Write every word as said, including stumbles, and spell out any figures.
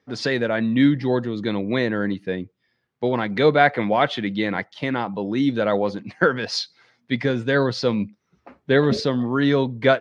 to say that I knew Georgia was going to win or anything. But when I go back and watch it again, I cannot believe that I wasn't nervous, because there was some, there was some real gut